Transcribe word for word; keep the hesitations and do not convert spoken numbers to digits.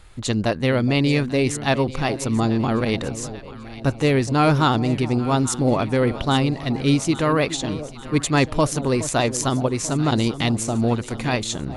that there are many of these adult pates among my readers, but there is no harm in giving once more a very plain and easy direction, which may possibly save somebody some money and some mortification.